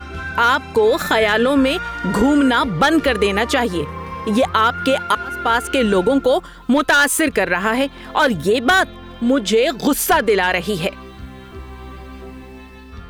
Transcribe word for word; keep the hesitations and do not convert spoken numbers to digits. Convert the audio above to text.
आपको ख्यालों में घूमना बंद कर देना चाहिए। ये आपके आसपास के लोगों को मुतासिर कर रहा है और ये बात मुझे गुस्सा दिला रही है।